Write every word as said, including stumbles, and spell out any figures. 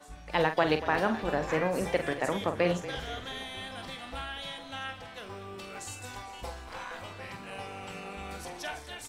a la cual le pagan por hacer un, interpretar un papel.